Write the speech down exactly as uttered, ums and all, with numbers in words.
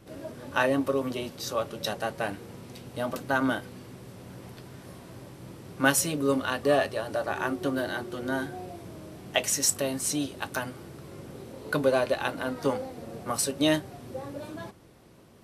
Ada yang perlu menjadi suatu catatan. Yang pertama, masih belum ada di antara antum dan antuna eksistensi akan keberadaan antum. Maksudnya,